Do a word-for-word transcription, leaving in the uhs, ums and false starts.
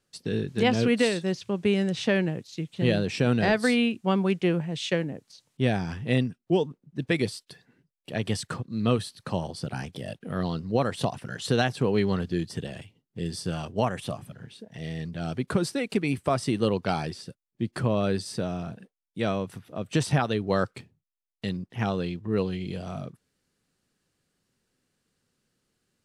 The, the yes, notes. We do. This will be in the show notes. You can. Yeah, the show notes. Every one we do has show notes. Yeah, and well, the biggest, I guess, co most calls that I get are on water softeners. So that's what we want to do today is uh, water softeners, and uh, because they can be fussy little guys, because uh, you know of, of just how they work and how they really. Uh,